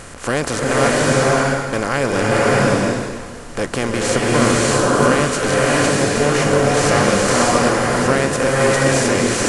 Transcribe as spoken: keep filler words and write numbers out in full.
France is not an island that can be submerged. France is a portion of the solid continent. France is the same.